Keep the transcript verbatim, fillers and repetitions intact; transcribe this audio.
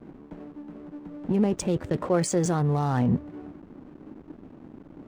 You may take the courses online.